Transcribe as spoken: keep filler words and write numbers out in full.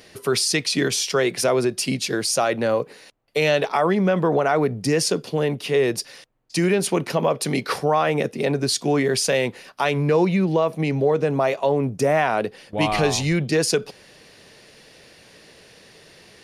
for six years straight because I was a teacher, side note. And I remember when I would discipline kids, students would come up to me crying at the end of the school year saying, I know you love me more than my own dad wow. because you discipline.